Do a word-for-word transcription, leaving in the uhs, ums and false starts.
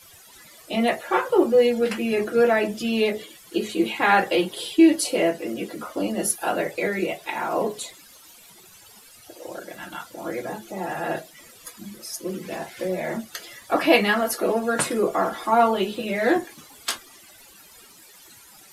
And it probably would be a good idea if you had a Q-tip and you could clean this other area out. But we're going to not worry about that. Just leave that there. Okay, now let's go over to our holly here.